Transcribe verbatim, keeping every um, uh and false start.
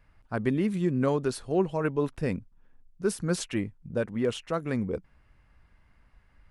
I believe you know this whole horrible thing, this mystery that we are struggling with.